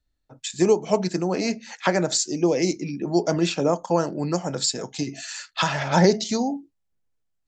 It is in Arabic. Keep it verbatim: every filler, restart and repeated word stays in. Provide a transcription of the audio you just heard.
بتديله بحجه ان هو ايه، حاجه نفس اللي هو ايه، اللي هو ماليش علاقه والناحيه النفسيه. اوكي، هيت يو